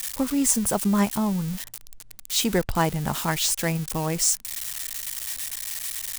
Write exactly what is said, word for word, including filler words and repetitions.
"For reasons of my own," she replied in a harsh, strained voice.